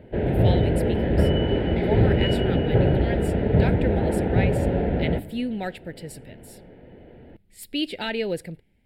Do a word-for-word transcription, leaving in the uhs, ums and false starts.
The following speakers: former astronaut Wendy Lawrence, Doctor Melissa Rice, and a few March participants. Speech audio was completed.